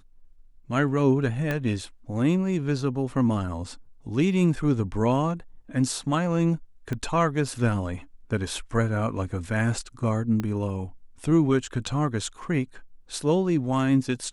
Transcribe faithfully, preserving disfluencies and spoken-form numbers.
My road ahead is plainly visible for miles, leading through the broad and smiling Cattargus Valley that is spread out like a vast garden below, through which Cattargus Creek slowly winds its